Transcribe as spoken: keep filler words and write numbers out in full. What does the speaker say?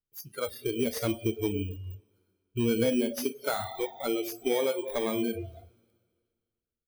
si trasferì a San Pietroburgo, dove venne accettato alla scuola di cavalleria.